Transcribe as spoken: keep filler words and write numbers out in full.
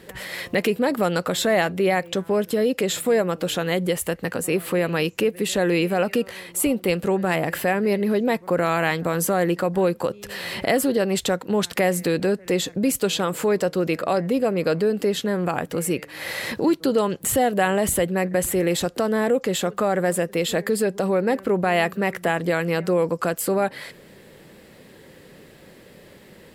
Nekik megvannak a saját diákcsoportjaik, és folyamatosan egyeztetnek az évfolyamaik képviselőivel, akik szintén próbálják felmérni, hogy mekkora arányban zajlik a bolykott. Ez ugyanis csak most kezdődött, és biztosan folytatódik addig, amíg a döntés nem változik. Úgy tudom, szerdán lesz egy megbeszélés a tanárok és a kar vezetése között, ahol megpróbálják megtárgyalni a dolgokat, szóval